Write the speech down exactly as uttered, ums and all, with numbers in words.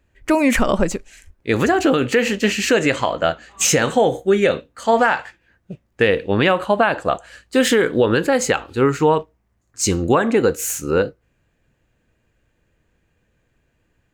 终于扯了回去。也不叫这这是这是设计好的，前后呼应 call back。 对，我们要 call back 了，就是我们在想，就是说景观这个词